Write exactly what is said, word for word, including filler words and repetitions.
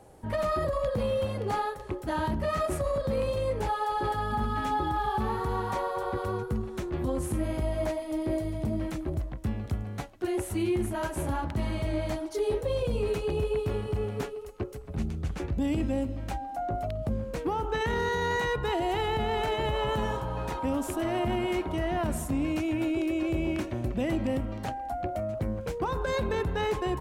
Carolina da gasolina, você precisa saber de mim, baby. Oh baby, eu sei que é assim, baby.